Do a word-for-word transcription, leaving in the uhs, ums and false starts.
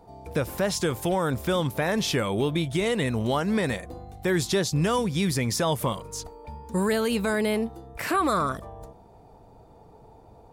The festive foreign film fan show will begin in one minute. There's just no using cell phones. Really, Vernon? Come on.